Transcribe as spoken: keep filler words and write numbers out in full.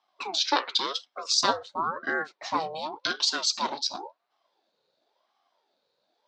Constructed with some form of cranial exoskeleton.